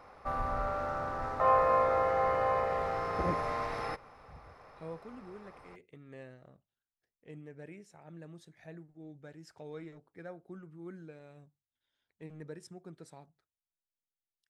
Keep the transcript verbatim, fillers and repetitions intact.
هو كله بيقول لك ايه ان ان باريس عامله موسم حلو وباريس قويه وكده، وكله بيقول ان باريس ممكن تصعد.